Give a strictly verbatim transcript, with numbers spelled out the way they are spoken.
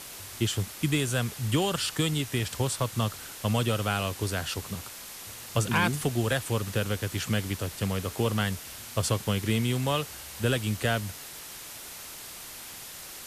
és idézem, gyors könnyítést hozhatnak a magyar vállalkozásoknak. Az mm. átfogó reformterveket is megvitatja majd a kormány a szakmai grémiummal, de leginkább